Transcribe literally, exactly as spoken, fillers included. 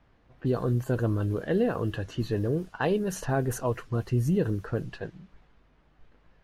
Ob wir unsere manuelle Untertitelung eines Tages automatisieren könnten.